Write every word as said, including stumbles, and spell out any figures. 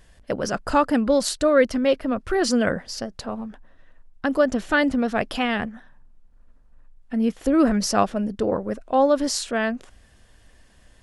"It was a cock and bull story to make him a prisoner," said Tom. "I'm going to find him if I can." And he threw himself on the door with all of his strength.